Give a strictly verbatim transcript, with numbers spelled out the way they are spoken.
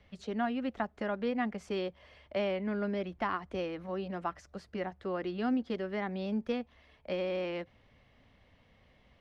Dice: "No, io vi tratterò bene anche se, ehm, non lo meritate voi Novax cospiratori. Io mi chiedo veramente, ehm"